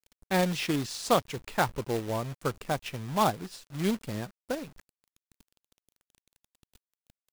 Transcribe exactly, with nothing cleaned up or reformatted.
And she's such a capital one for catching mice, you can't think.